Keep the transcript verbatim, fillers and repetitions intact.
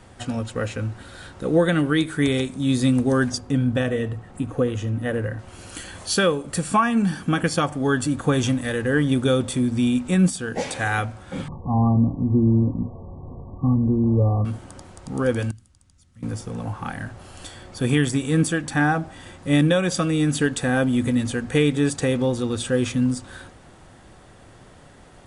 expression that we're going to recreate using Word's embedded equation editor. So to find Microsoft Word's equation editor, you go to the Insert tab on the on the um, ribbon. Let's bring this a little higher. So here's the Insert tab, and notice on the Insert tab you can insert pages, tables, illustrations.